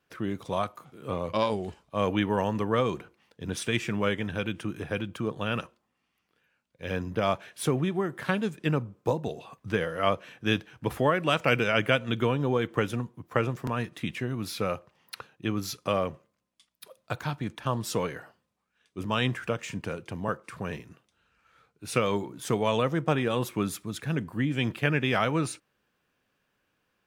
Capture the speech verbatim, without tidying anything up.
three o'clock. Uh, oh, uh, we were on the road in a station wagon headed to headed to Atlanta. And uh, so we were kind of in a bubble there. Uh, that before I'd left, I'd, I'd gotten a going away present present from my teacher. It was uh, it was uh, a copy of Tom Sawyer. It was my introduction to, to Mark Twain. So so while everybody else was was kind of grieving Kennedy, I was